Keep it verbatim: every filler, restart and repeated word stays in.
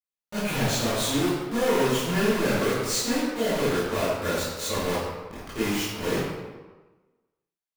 Podcast House knows many member of the state auditor God present somewhat patiently.